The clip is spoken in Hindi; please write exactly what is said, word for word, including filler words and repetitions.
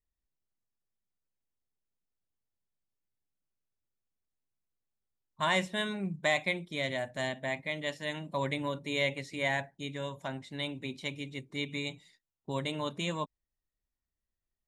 हाँ, इसमें हम बैकएंड किया जाता है। बैकएंड जैसे कोडिंग होती है किसी ऐप की, जो फंक्शनिंग पीछे की जितनी भी कोडिंग होती है वो